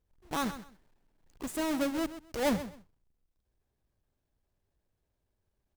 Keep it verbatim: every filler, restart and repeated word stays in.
Ah, se on se juttu.